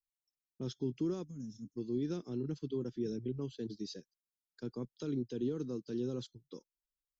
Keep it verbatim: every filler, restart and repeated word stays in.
L'escultura apareix reproduïda en una fotografia de mil nou-cents disset, que capta l'interior del taller de l'escultor.